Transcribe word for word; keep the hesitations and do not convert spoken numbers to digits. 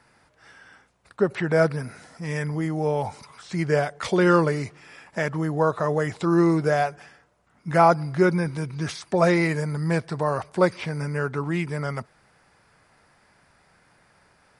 Scripture doesn't, and we will see that clearly as we work our way through that. God's goodness is displayed in the midst of our affliction, and there's a reason and a